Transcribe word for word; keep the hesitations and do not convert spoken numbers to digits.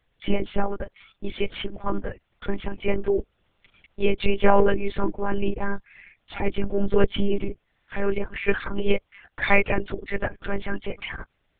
减小的一些情况的专项监督，也聚焦了预算管理啊、财经工作纪律，还有粮食行业开展组织的专项检查。